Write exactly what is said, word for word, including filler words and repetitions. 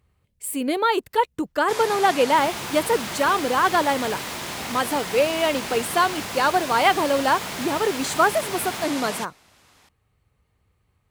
Cinema इतका टुकार बनवला गेलाय याचा जाम राग आलाय मला. माझा वेळ आणि पैसा मी त्यावर वाया घालवला यावर विश्वासच बसत नाही माझा.